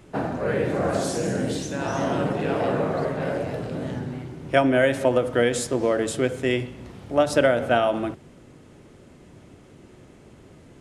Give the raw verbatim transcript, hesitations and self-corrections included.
Pray for us sinners, now and at the hour of our death. Amen. Hail Mary, full of grace, the Lord is with thee. Blessed art thou among